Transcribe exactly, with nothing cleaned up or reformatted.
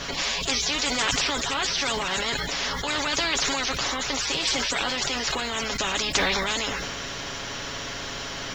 is due to natural posture alignment, or whether it's more of a compensation for other things going on in the body during running.